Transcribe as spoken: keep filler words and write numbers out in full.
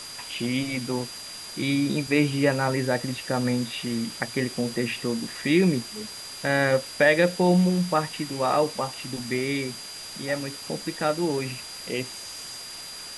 partido, e em vez de analisar criticamente aquele contexto do filme, eh, pega como um partido A, o partido B, e é muito complicado hoje. Esse